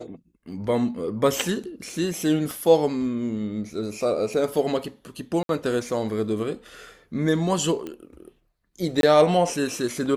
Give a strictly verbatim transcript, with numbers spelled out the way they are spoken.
Bah, bah si, si, c'est une forme, ça- c'est un format qui, qui peut m'intéresser en vrai de vrai, mais moi, je- idéalement, c'est c'est- c'est de